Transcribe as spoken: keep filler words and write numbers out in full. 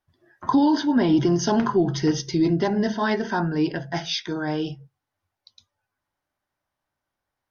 Calls were made in some quarters to indemnify the family of Echegaray.